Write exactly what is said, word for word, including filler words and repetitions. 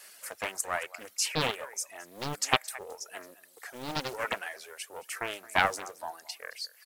for things like materials and new tech tools and community organizers who will train thousands of volunteers.